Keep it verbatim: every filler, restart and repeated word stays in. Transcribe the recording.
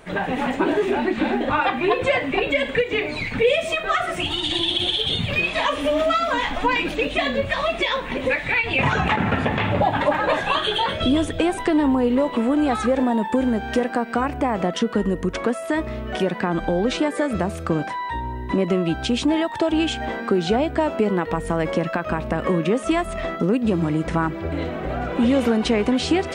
Gıcıt, gıcıt, gıcıt. Пищи после... Ой, сейчас ты получал. Да, конечно. Из эскана майлёк вуня сверманы пырны кирка карта да чукадны пучкасса, киркан олыш ясас да скот. Медым витчичны лёктор ещ, кыжайка перна пасала кирка карта уджес яс, лудья молитва. Юзлын чайтым шерт,